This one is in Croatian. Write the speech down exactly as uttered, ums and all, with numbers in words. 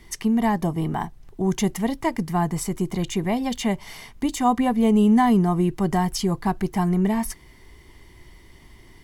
radovima. U četvrtak, dvadeset trećeg veljače, bit će objavljeni najnoviji podaci o kapitalnim rashodima